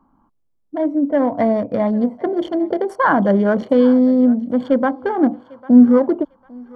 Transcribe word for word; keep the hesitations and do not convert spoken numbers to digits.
Mas então, é, é aí isso tá me deixando interessada. E eu achei, achei bacana. Um jogo de